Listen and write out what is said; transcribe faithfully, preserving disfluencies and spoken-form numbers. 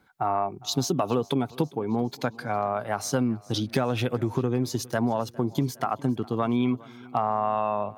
A když jsme se bavili o tom, jak to pojmout, tak já jsem říkal, že o důchodovém systému, alespoň tím státem dotovaným, a